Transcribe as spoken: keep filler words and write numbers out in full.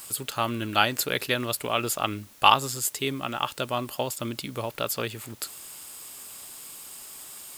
versucht haben, einem Laien zu erklären, was du alles an Basissystemen an der Achterbahn brauchst, damit die überhaupt als solche funktioniert.